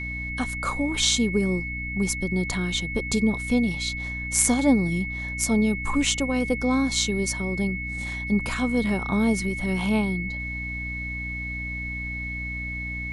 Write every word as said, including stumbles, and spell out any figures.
"Of course she will," whispered Natasha, but did not finish. Suddenly, Sonia pushed away the glass she was holding and covered her eyes with her hand.